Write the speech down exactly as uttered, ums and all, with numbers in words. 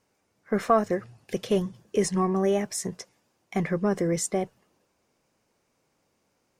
Her father, the king, is normally absent, and her mother is dead.